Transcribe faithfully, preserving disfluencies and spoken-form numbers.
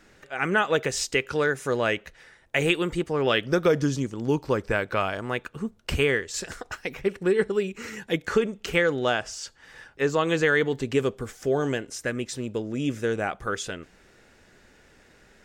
I'm not like a stickler for like, I hate when people are like, that guy doesn't even look like that guy. I'm like, who cares? Like, I literally, I couldn't care less as long as they're able to give a performance that makes me believe they're that person.